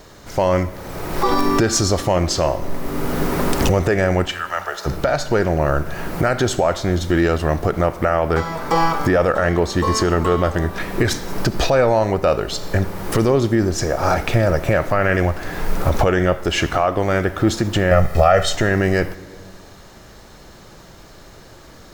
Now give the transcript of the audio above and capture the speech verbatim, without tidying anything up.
fun. This is a fun song. One thing I want you to remember is the best way to learn, not just watching these videos where I'm putting up now the, the other angle so you can see what I'm doing with my finger, is to play along with others. And for those of you that say, oh, I can't, I can't find anyone, I'm putting up the Chicagoland Acoustic Jam, live streaming it.